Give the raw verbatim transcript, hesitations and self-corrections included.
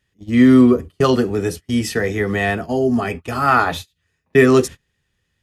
You killed it with this piece right here, man. Oh my gosh. Dude, it looks